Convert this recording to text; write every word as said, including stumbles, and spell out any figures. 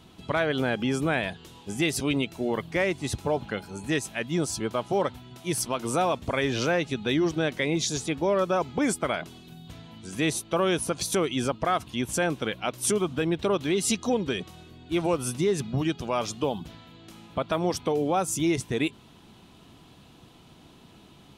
Правильная объездная. Здесь вы не кувыркаетесь в пробках, здесь один светофор, и с вокзала проезжаете до южной оконечности города быстро. Здесь строится все, и заправки, и центры. Отсюда до метро две секунды. И вот здесь будет ваш дом. Потому что у вас есть ре...